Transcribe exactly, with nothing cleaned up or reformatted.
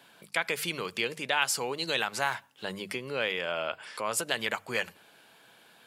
Các cái phim nổi tiếng thì đa số những người làm ra là những cái người uh, có rất là nhiều đặc quyền.